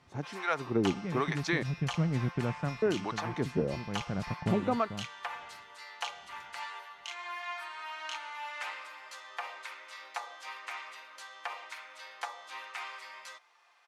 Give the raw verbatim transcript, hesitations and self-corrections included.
사춘기라서 그러, 그러겠지. 못 참겠어요. 잠깐만.